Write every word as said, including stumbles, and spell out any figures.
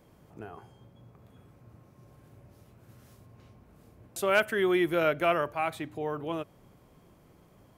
now. So after we've uh, got our epoxy poured, one of the